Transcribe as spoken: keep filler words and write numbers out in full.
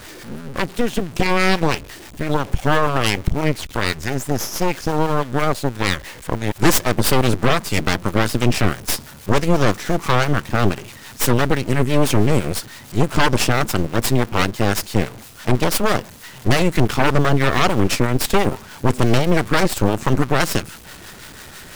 Let's do some gambling. If you want parlay and point spreads, is the sex a little aggressive there? From the This episode is brought to you by Progressive Insurance. Whether you love true crime or comedy, celebrity interviews or news, you call the shots on what's in your podcast queue. And guess what? Now you can call them on your auto insurance too, with the Name Your Price tool from Progressive.